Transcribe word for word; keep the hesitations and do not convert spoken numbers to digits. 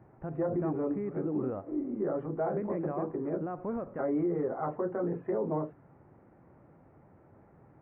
thật trọng khi sử dụng lửa. Bên cạnh đó là phối hợp chặt